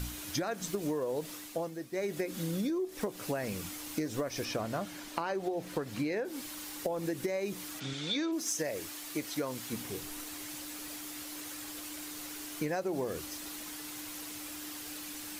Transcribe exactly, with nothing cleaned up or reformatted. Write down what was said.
judge the world on the day that you proclaim is Rosh Hashanah. I will forgive on the day you say it's Yom Kippur. In other words,